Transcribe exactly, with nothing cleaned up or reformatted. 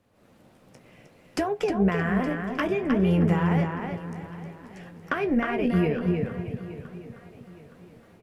Don't get Don't mad. Get mad. I didn't I mean didn't that. that. I'm mad I'm at mad you. At you.